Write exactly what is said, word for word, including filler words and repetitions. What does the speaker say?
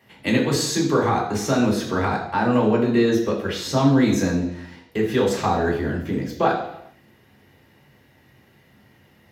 And it was super hot. The sun was super hot. I don't know what it is, but for some reason, it feels hotter here in Phoenix. But